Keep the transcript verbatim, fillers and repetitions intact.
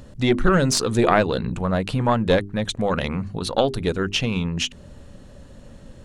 The appearance of the island when I came on deck next morning was altogether changed.